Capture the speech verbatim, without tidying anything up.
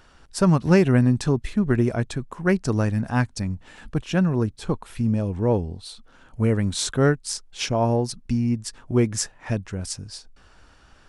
Somewhat later and until puberty, I took great delight in acting, but generally took female roles, wearing skirts, shawls, beads, wigs, headdresses.